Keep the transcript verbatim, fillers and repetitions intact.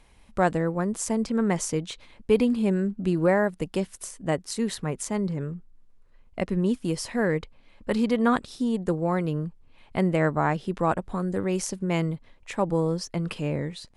brother once sent him a message bidding him beware of the gifts that Zeus might send him. Epimetheus heard, but he did not heed the warning, and thereby he brought upon the race of men troubles and cares.